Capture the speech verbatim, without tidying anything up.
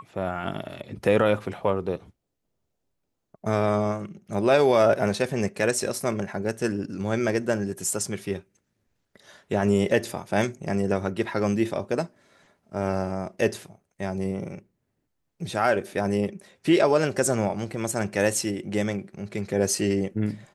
فانت ايه رأيك في الحوار ده؟ آه والله هو انا شايف ان الكراسي اصلا من الحاجات المهمه جدا اللي تستثمر فيها. يعني ادفع، فاهم؟ يعني لو هتجيب حاجه نظيفه او كده، آه ادفع يعني. مش عارف يعني. في اولا كذا نوع، ممكن مثلا كراسي جيمنج، ممكن كراسي مم.